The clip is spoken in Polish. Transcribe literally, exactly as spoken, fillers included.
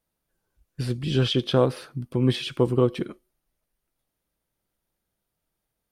Zbliża się czas, by pomyśleć o powrocie